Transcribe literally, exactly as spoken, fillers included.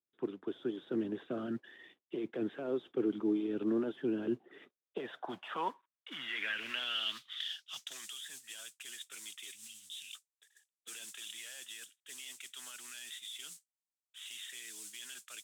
por supuesto ellos también estaban eh, cansados, pero el gobierno nacional escuchó y llegaron a, a puntos ya que les permitieron avanzar. Durante el día de ayer tenían que tomar una decisión, si se devolvían al parque